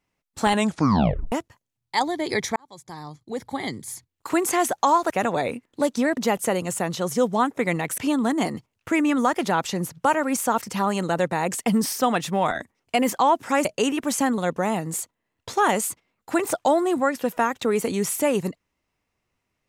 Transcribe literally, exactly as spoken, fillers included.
Planning for your trip? Elevate your travel style with Quince. Quince has all the getaway, like Europe jet-setting essentials you'll want for your next P and linen, premium luggage options, buttery soft Italian leather bags, and so much more. And is all priced at eighty percent lower brands. Plus, Quince only works with factories that use safe and